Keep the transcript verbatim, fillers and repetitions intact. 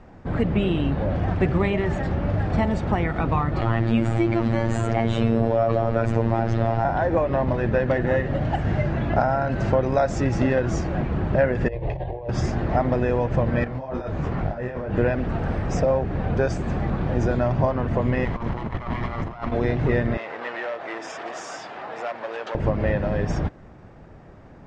Could be the greatest tennis player of our time. Do you think of this as you... Well, that's too much. No, I, I go normally day by day, and for the last six years, everything was unbelievable for me, more than I ever dreamed. So, just is an honor for me. I'm here in New York. Is is is unbelievable for me. You know, it's